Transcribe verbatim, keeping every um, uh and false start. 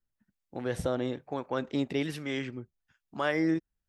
conversando em- com- com- entre eles mesmos. Mas